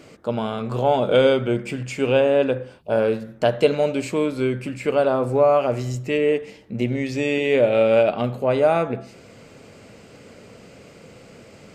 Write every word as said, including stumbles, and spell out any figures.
comme un grand hub culturel. Euh, tu as tellement de choses culturelles à voir, à visiter, des musées euh, incroyables.